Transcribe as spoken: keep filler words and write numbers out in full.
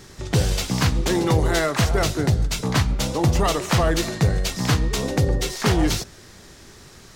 Ain't no half stepping. Don't try to fight it. See you.